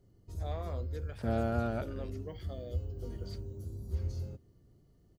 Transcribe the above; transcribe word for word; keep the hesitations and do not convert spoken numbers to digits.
اه دي ف الرحلات اللي كنا بنروحها في المدرسة.